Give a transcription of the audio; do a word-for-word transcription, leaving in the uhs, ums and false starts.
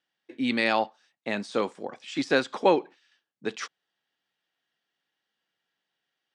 email, and so forth. She says, quote, the